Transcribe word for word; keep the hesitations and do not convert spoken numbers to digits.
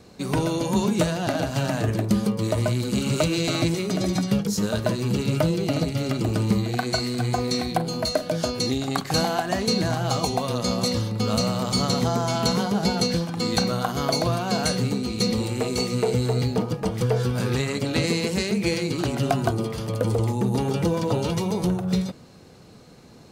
हो यार गए सदै निकालै लावा ला इमावाली लेगले गइरु